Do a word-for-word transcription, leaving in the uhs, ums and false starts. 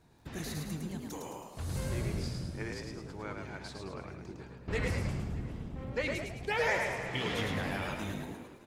Presentimiento. David, he decidido que voy a viajar solo a Argentina. David, David, David. Lo llenará de